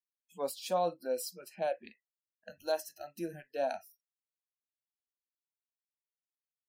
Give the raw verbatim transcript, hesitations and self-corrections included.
She was childless but happy, and lasted until her death.